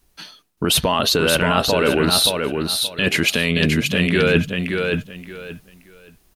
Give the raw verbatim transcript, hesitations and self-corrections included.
response to that, response and I thought it was, I thought it was interesting, interesting, and good, and good, and good, and good.